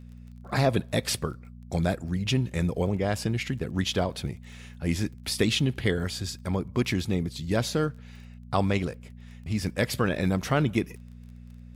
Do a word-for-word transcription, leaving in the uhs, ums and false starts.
I have an expert on that region and the oil and gas industry that reached out to me. Uh, he's stationed in Paris. His, I'm going to butcher his name. It's Yasser Al-Malik. He's an expert, and I'm trying to get